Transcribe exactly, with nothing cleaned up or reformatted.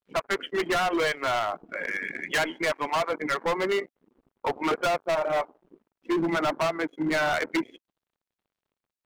θα παίξουμε για άλλο ένα, ε, για άλλη μια εβδομάδα την ερχόμενη, όπου μετά θα φύγουμε να πάμε σε μια επίσης